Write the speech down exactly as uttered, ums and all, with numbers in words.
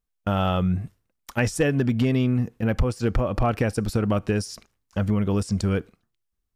Um, I said in the beginning, and I posted a, po- a podcast episode about this, if you want to go listen to it,